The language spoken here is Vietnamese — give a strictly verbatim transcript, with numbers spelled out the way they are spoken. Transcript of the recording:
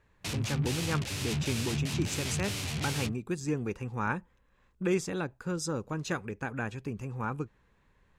không trăm bốn mươi lăm để trình Bộ Chính trị xem xét ban hành nghị quyết riêng về Thanh Hóa. Đây sẽ là cơ sở quan trọng để tạo đà cho tỉnh Thanh Hóa vực